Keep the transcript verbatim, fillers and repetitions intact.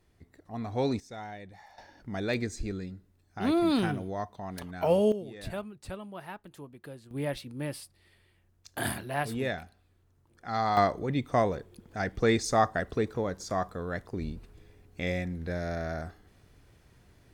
On the holy side, my leg is healing. I mm. can kind of walk on it now. Oh, yeah. tell tell them what happened to it, because we actually missed last oh, week. Yeah. Uh, what do you call it? I play soccer. I play co-ed soccer rec league, and uh,